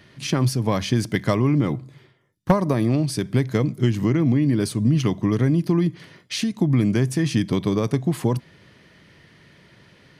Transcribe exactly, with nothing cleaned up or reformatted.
și am să vă așez pe calul meu." Pardaion se plecă, își vârâ mâinile sub mijlocul rănitului și cu blândețe și totodată cu forță